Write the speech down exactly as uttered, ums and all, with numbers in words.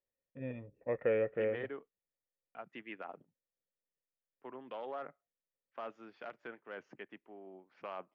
Hum, ok, ok, ok. Primeiro, atividade. Por um dólar fazes Arts and Crafts, que é tipo, sei lá,